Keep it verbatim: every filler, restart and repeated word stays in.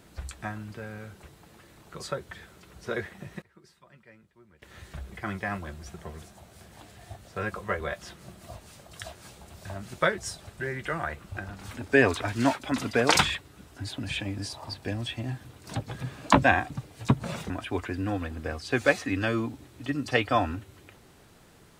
and uh, got soaked. So it was fine going to windward. The coming downwind was the problem. So they got very wet. Um, the boat's really dry. Um, the bilge, I've not pumped the bilge. I just want to show you this, this bilge here. That, how much water is normally in the bilge. So basically no, it didn't take on